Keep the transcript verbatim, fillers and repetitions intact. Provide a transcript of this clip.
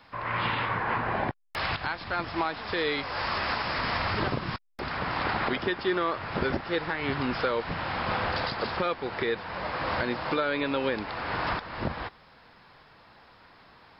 Ash found some iced tea. We kid you not, there's a kid hanging himself. A purple kid. And he's blowing in the wind.